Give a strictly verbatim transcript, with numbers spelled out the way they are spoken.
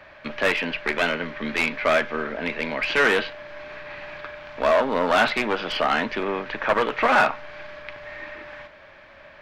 Limitations prevented him from being tried for anything more serious. Well, Lasky was assigned to, to cover the trial.